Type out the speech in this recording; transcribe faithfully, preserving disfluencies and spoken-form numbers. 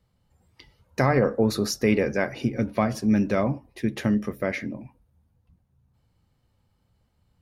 Dyer also stated that he advised Mandel to turn professional.